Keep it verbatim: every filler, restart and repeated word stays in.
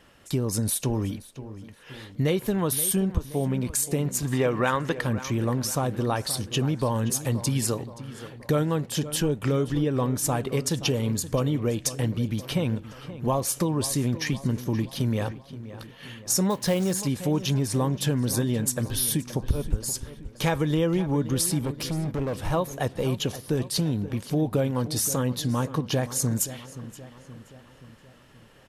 skills and story. Nathan was soon performing extensively around the country alongside the likes of Jimmy Barnes and Diesel, going on to tour globally alongside Etta James, Bonnie Raitt and B B King, while still receiving treatment for leukemia. Simultaneously forging his long-term resilience and pursuit for purpose, Cavalieri would receive a clean bill of health at the age of thirteen before going on to sign to Michael Jackson's